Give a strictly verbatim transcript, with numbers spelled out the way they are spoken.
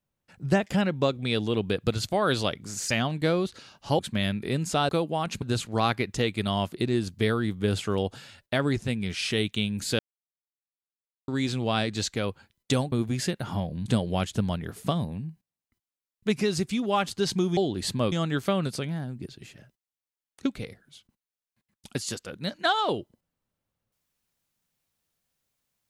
That kind of bugged me a little bit, but as far as like sound goes, Hulk, man, inside, go watch this rocket taking off. It is very visceral. Everything is shaking. So the reason why I just go, don't movies at home. Don't watch them on your phone. Because if you watch this movie, holy smoke, on your phone, it's like, ah, who gives a shit? Who cares? It's just a, no.